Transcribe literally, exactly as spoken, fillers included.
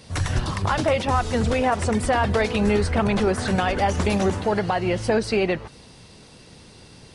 I'm Paige Hopkins. We have some sad breaking news coming to us tonight, as being reported by the Associated